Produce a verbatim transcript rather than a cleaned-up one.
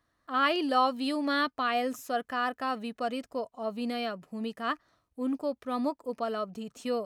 I love युमा पायल सरकारका विपरीतको अभिनय भूमिका उनको प्रमुख उपलब्धि थियो।